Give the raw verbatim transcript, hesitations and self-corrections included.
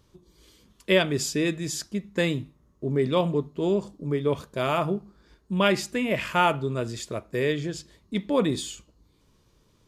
é a Mercedes, que tem o melhor motor, o melhor carro, mas tem errado nas estratégias e, por isso,